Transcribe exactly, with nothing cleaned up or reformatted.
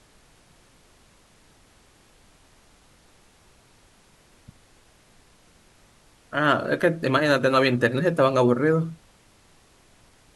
Ah, es que imagínate, no había internet, estaban aburridos.